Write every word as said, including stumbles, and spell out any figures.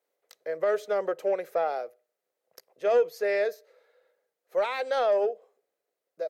in verse number twenty-five. Job says, "For I know that